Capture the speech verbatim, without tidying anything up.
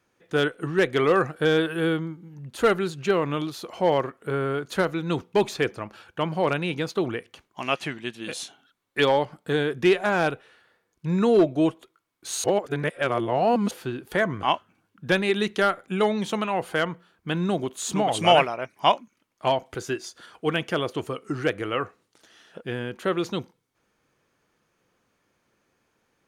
Regular. Uh, Travels Journals har uh, Travel Notebooks heter de. De har en egen storlek. Ja, naturligtvis. Uh, ja, uh, det är något så den är Alarm fem. Ja. Den är lika lång som en A fem men något smalare. Något smalare. Ja. Ja, precis. Och den kallas då för Regular. Uh, Travels Notebooks